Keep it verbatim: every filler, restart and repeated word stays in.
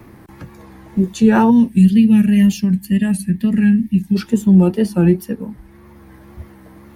Gutxiago irribarrea sortzera zetorren ikuskizun batez aritzeko.